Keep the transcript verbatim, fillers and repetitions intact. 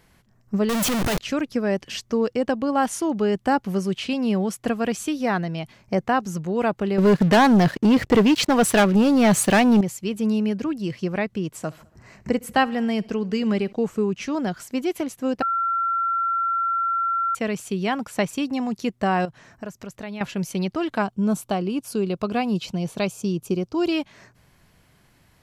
Валентин подчеркивает, что это был особый этап в изучении острова россиянами, этап сбора полевых данных и их первичного сравнения с ранними сведениями других европейцев. Представленные труды моряков и ученых свидетельствуют о россиян к соседнему Китаю, распространявшимся не только на столицу или пограничные с Россией территории,